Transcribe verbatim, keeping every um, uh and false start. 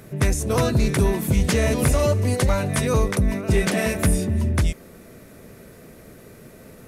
There's no need to fidget. No big panty, Janet.